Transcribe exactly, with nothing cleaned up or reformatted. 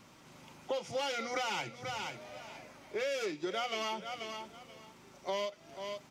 Ko fo ayo nurai. Eh, Jodalawa. Oh